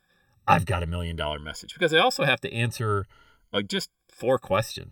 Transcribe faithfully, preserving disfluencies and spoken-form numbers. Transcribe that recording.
I've got a million dollar message, because I also have to answer like just four questions.